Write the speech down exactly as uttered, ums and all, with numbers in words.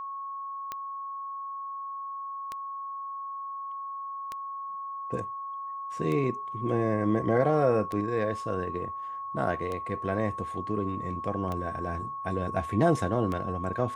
Te- Sí, me, me- me agrada tu idea esa de que, nada, que, que planees tu futuro en, en torno a la, a la, a la- la finanza, ¿no? Al mer- A los mercados